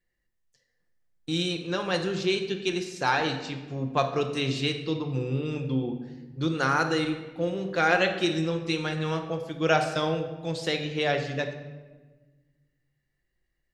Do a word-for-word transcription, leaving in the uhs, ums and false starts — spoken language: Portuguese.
E não, mas o jeito que ele sai, tipo, pra proteger todo mundo, do nada, ele, como um cara que ele não tem mais nenhuma configuração, consegue reagir da...